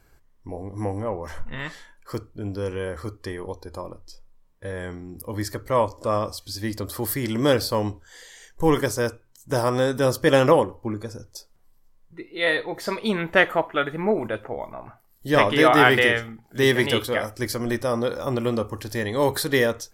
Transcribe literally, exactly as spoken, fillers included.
må- många år. Mm. Under sjuttio- och åttiotalet. Um, och vi ska prata specifikt om två filmer som på olika sätt, där han, där han spelar en roll på olika sätt. Det är, och som inte är kopplade till mordet på honom. Ja, det, det, är det är viktigt. Det, det är viktigt också. Att liksom en lite annorlunda porträttering. Och också det att